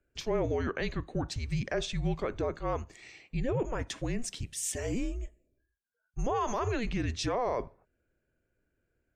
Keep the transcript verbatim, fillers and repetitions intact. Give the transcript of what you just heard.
trial lawyer, Anchor Court T V, S G Wilcott dot com. You know what my twins keep saying? Mom, I'm going to get a job.